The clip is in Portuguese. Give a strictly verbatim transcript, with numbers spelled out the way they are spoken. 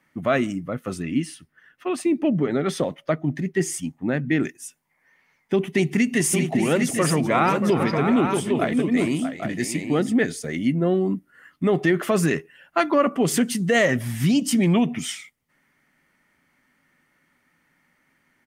vai, vai fazer isso? Falou assim, pô, Bueno, olha só, tu tá com trinta e cinco, né? Beleza. Então tu tem trinta e cinco tem anos para jogar noventa minutos. Aí tu tem trinta e cinco anos mesmo. Isso aí não, não tem o que fazer. Agora, pô, se eu te der vinte minutos,